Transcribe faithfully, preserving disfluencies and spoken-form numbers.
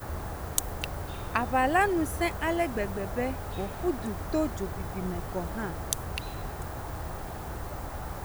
Aʋa la nu sẽ ale gbegbe be wòƒu du to dzo bibi me gɔ̃ hã.